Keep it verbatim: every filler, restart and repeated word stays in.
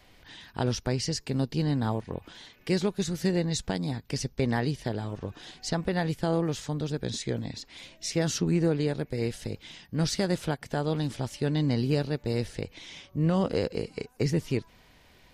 a los países que no tienen ahorro. ¿Qué es lo que sucede en España? Que se penaliza el ahorro. Se han penalizado los fondos de pensiones, se han subido el I R P F, no se ha deflactado la inflación en el I R P F. No, eh, eh, es decir,